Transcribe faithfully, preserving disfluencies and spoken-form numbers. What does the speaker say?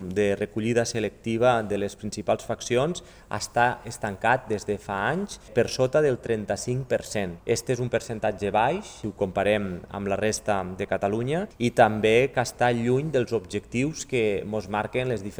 de recollida selectiva de les principals faccions està estancat des de fa anys per sota del trenta-cinc per cent. Este és un percentatge baix, si ho comparem amb la resta de Catalunya, i també que està lluny dels objectius que ens marquen les diferents